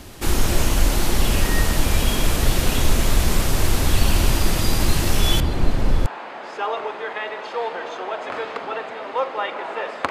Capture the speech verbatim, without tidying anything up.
Sell it with your head and shoulders. So what's a good, what it's going to look like is this.